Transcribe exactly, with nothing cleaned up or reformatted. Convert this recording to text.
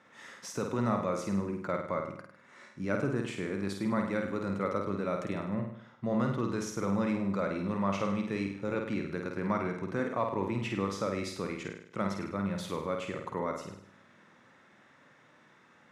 stăpâna bazinului carpatic. Iată de ce destui maghiari văd în tratatul de la Trianon momentul destrămării Ungariei, în urma așa numitei răpiri de către marile puteri a provinciilor sale istorice, Transilvania, Slovacia, Croația.